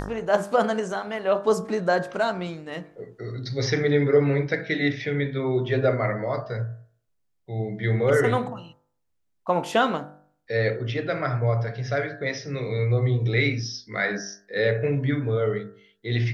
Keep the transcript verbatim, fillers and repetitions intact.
possibilidades para analisar a melhor possibilidade para mim, né? Você me lembrou muito aquele filme do Dia da Marmota, o Bill Esse eu não Murray. conheço. Como que chama? É, o Dia da Marmota, quem sabe conhece no- o nome em inglês, mas é com o Bill Murray. Ele